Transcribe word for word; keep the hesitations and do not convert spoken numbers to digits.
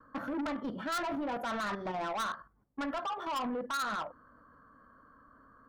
คือมันอีกห้านาทีเราจะรันแล้วอ่ะมันก็ต้องพร้อมหรือเปล่า